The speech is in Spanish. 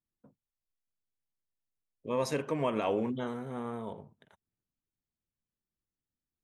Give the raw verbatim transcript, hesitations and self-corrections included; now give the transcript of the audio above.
Va a ser como a la una o